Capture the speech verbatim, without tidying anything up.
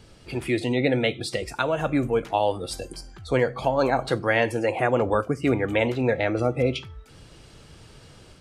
confused and you're gonna make mistakes. I wanna help you avoid all of those things. So when you're calling out to brands and saying, hey, I wanna work with you, and you're managing their Amazon page,